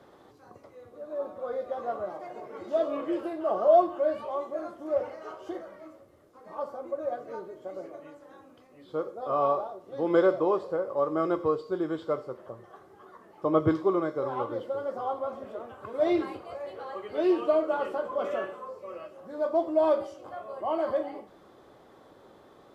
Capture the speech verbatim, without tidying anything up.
ये क्या कर रहे हैं? You are reducing the whole press conference to a shit. Somebody has to shut it down. Sir वो मेरे दोस्त है और मैं उन्हें पर्सनली विश कर सकता हूँ, तो मैं बिल्कुल उन्हें करूँगा wish. Please, please don't ask such questions. This is a book launch, not a thing.